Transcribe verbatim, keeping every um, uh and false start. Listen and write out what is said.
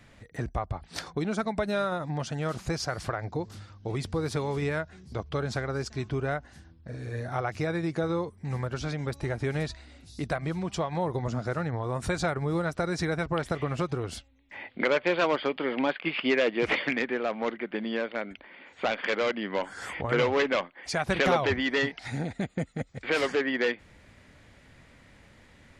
el Papa. Hoy nos acompaña Monseñor César Franco, obispo de Segovia, doctor en Sagrada Escritura, eh, a la que ha dedicado numerosas investigaciones y también mucho amor, como San Jerónimo. Don César, muy buenas tardes y gracias por estar con nosotros. Gracias a vosotros, más quisiera yo tener el amor que tenía San, San Jerónimo, bueno, pero bueno, se, se lo pediré, se lo pediré.